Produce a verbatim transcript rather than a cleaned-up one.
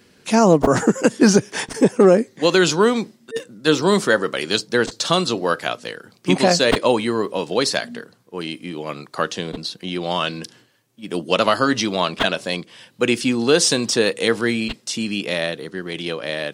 caliber, is it, right? Well, there's room. There's room for everybody. There's there's tons of work out there. People okay. say, "Oh, you're a voice actor. Or you, you on cartoons? Are you on, you know, what have I heard you on?" kind of thing. But if you listen to every T V ad, every radio ad,